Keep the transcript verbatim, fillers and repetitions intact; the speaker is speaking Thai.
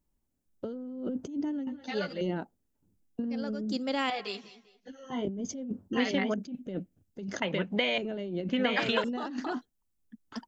เออที่น่ารังเกีงั้นเรายจเลยอ่ะเอองั้นเราก็กินไม่ได้ดิใช่ไม่ใช่ไม่ใช่ใช่ใช่มดที่แบบเป็นไข่มดแดงอะไรอย่างเงี้ยที่เรากินนะ